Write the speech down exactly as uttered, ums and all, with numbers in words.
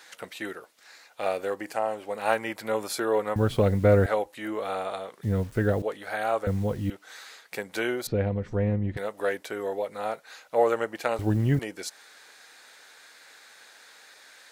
computer. Uh, there will be times when I need to know the serial number so I can better help you, uh, you know, figure out what you have and what you can do, say how much RAM you can upgrade to or whatnot. Or there may be times when you need this.